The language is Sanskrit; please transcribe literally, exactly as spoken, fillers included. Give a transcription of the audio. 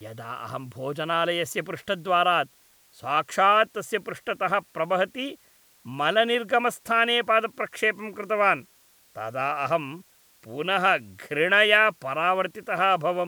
यदा अहं भोजनालयस्य पृष्ठद्वारात् साक्षात् तस्य पृष्ठतः प्रवहति मलनिर्गमस्थाने पादप्रक्षेपं कृतवान् तदा अहं पुनः घृणया परावर्तितः अभवम्।